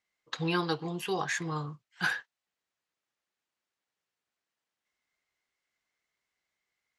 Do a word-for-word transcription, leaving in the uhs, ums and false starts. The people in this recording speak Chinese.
同样的工作是吗？